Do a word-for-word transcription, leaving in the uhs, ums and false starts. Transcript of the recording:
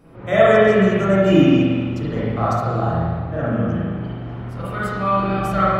everything you're going to need to make pasta live. So first of all, we're going to start